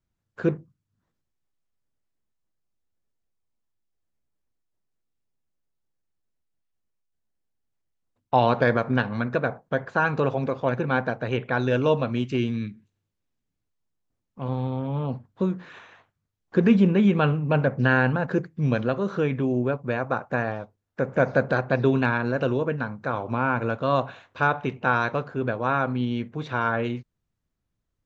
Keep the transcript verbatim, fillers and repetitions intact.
คืออ๋อแต่แบบหนังมันก็แบบไปสร้างตัวละครตัวละครขึ้นมาแต่แต่เหตุการณ์เรือล่มอ่ะมีจริงอ๋อคือคือได้ยินได้ยินมันมันแบบนานมากคือเหมือนเราก็เคยดูแวบๆอะแต่แต่แต่แต่แต่แต่ดูนานแล้วแต่รู้ว่าเป็นหนังเก่ามากแล้วก็ภาพติดตาก็คือแบบว่ามีผู้ชาย